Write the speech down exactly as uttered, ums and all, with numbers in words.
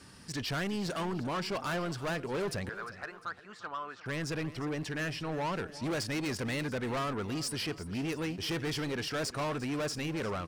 A Chinese-owned Marshall Islands-flagged oil tanker that was heading for Houston while it was transiting through international waters. U S Navy has demanded that Iran release the ship immediately. The ship issuing a distress call to the U S Navy at around